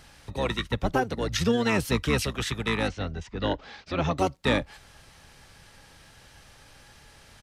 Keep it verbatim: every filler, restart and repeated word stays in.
降りてきて、パタンとこう自動年数計測してくれるやつなんですけど、それ測って、